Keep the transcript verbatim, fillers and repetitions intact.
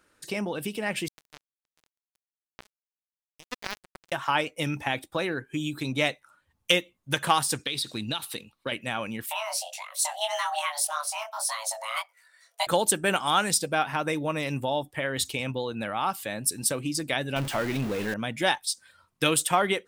Campbell, if he can actually a high impact player who you can get at the cost of basically nothing right now in your fantasy draft. So even though we had a small sample size of that, the Colts have been honest about how they want to involve Paris Campbell in their offense. And so he's a guy that I'm targeting later in my drafts. Those target